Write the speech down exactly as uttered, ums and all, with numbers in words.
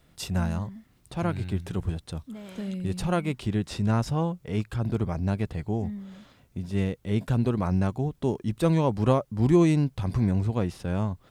지나요. 음. 철학의 음. 길 들어보셨죠? 네. 네. 이제 철학의 길을 지나서 에이칸도를 만나게 되고 음. 이제 에이칸도를 만나고 또 입장료가 무라, 무료인 단풍 명소가 있어요.